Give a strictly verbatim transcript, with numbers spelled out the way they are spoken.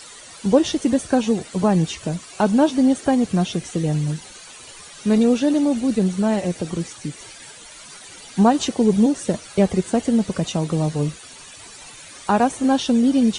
Больше тебе скажу, Ванечка, однажды не станет нашей вселенной. Но неужели мы будем, зная это, грустить? Мальчик улыбнулся и отрицательно покачал головой. А раз в нашем мире ничего